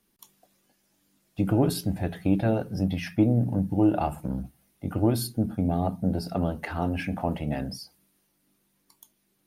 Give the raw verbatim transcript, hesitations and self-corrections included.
Die größten Vertreter sind die Spinnen- und Brüllaffen, die größten Primaten des amerikanischen Kontinents.